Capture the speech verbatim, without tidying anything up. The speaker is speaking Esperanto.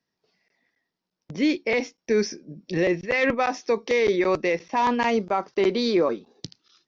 Ĝi estus rezerva stokejo de sanaj bakterioj.